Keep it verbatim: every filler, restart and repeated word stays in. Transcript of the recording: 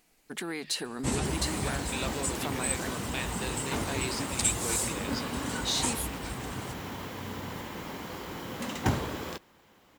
surgery to remove the tumor from my brain. She